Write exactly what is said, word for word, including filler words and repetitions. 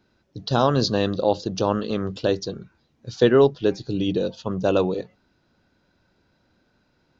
The town is named after John M. Clayton, a federal political leader from Delaware.